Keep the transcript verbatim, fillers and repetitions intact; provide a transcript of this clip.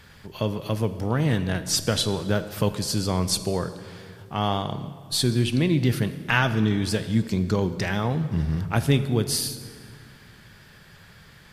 of, of a brand that's special, that focuses on sport. Um, so there's many different avenues that you can go down. Mm-hmm. I think what's